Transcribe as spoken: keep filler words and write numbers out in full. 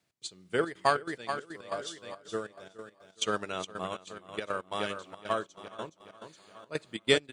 some very hard very things hard for us during that sermon on the Mount to get our minds and hearts down. I'd like to begin